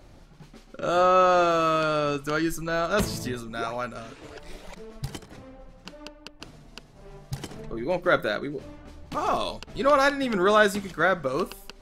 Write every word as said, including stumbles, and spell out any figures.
Uh, do I use them now? Let's just use them now. Why not? Oh, you won't grab that. We will. Oh, you know what? I didn't even realize you could grab both.